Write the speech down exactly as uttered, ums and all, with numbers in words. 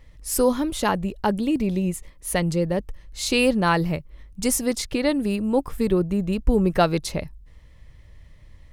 ਸੋਹਮ ਸ਼ਾਹ ਦੀ ਅਗਲੀ ਰਿਲੀਜ਼ ਸੰਜੇ ਦੱਤ, ਸ਼ੇਰ ਨਾਲ ਹੈ, ਜਿਸ ਵਿੱਚ ਕਿਰਨ ਵੀ ਮੁੱਖ ਵਿਰੋਧੀ ਦੀ ਭੂਮਿਕਾ ਵਿੱਚ ਹੈ।